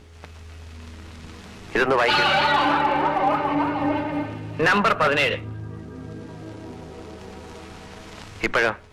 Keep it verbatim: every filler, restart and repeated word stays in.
ഇതൊന്ന് വായിക്കാം. നമ്പർ പതിനേഴ്. ഇപ്പോഴോ?